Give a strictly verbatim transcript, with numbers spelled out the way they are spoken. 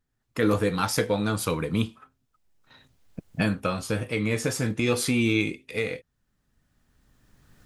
que los demás se pongan sobre mí. Entonces, en ese sentido, sí, eh,